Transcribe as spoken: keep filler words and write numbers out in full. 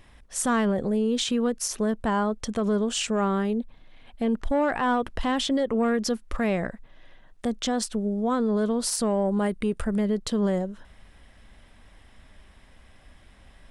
Silently she would slip out to the little shrine and pour out passionate words of prayer that just one little soul might be permitted to live.